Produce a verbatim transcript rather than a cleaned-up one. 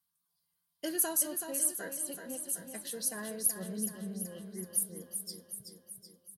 It is also a place for picnics, exercise, where many community groups meet.